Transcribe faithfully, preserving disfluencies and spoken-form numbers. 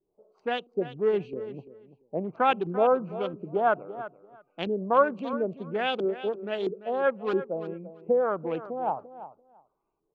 sets of vision, and he tried to merge them together. And in merging them together, it made everything terribly cloudy.